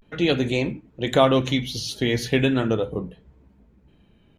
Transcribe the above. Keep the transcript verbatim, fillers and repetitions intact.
For the majority of the game, Ricardo keeps his face hidden under a hood.